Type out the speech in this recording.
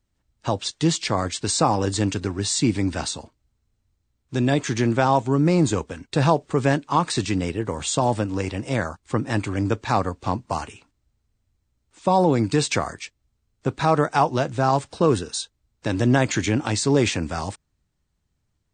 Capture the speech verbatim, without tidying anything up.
helps discharge the solids into the receiving vessel. The nitrogen valve remains open to help prevent oxygenated or solvent-laden air from entering the powder pump body. Following discharge, the powder outlet valve closes, then the nitrogen isolation valve